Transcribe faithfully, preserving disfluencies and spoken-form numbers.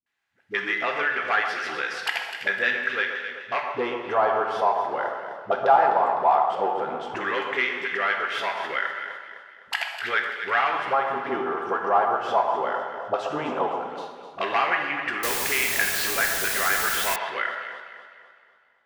In the Other Devices list, and then click Update Driver Software. A dialog box opens to locate the driver software. Click Browse My Computer for driver software. A screen opens, allowing you to locate and select the driver software.